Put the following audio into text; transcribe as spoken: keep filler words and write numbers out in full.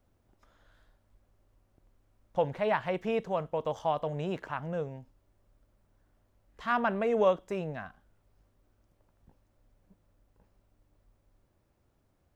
ผมแค่อยากให้พี่ทวนโปรโตคอลตรงนี้อีกครั้งหนึ่งถ้ามันไม่เวิร์กจริงอ่ะ